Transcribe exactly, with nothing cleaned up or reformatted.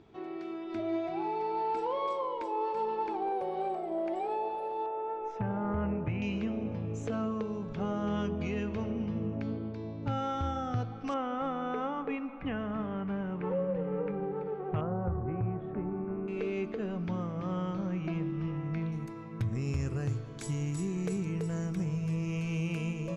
ശാന്തിയും സൗഭാഗ്യവും ആത്മാവിൻ ജ്ഞാനവും അഭിഷേകമായി എന്നിൽ നിറയ്ക്കണമേ.